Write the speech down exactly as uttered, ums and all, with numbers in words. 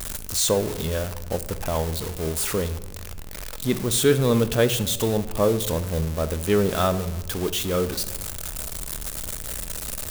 the sole heir of the powers of all three. Yet were certain limitations still imposed on him by the very army to which he owed his